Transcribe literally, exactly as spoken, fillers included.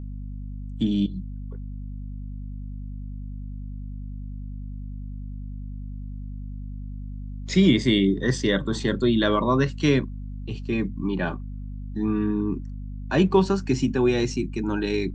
Y sí, sí, es cierto, es cierto. Y la verdad es que, es que, mira, mm, hay cosas que sí te voy a decir que no le